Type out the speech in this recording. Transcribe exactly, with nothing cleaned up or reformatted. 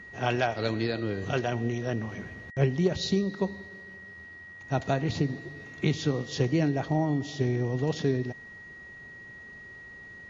a la, a la unidad nueve. A la unidad nueve. El día cinco aparecen, eso serían las once o doce de la